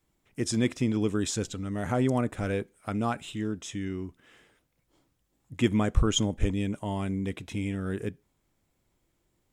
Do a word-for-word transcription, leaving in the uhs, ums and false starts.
it's a nicotine delivery system. No matter how you want to cut it, I'm not here to give my personal opinion on nicotine or it,